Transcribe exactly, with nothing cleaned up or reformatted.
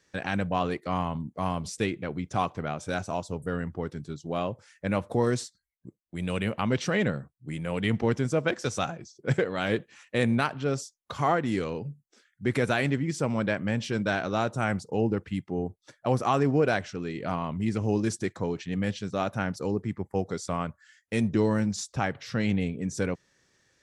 anabolic um, um, state that we talked about. So that's also very important as well. And of course, we know that I'm a trainer. We know the importance of exercise, right? And not just cardio, because I interviewed someone that mentioned that a lot of times older people, it was Ollie Wood actually, um, he's a holistic coach, and he mentions a lot of times older people focus on endurance type training instead of